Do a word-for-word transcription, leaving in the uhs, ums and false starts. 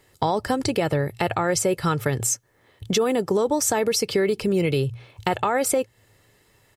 all come together at R S A Conference. Join a global cybersecurity community at R S A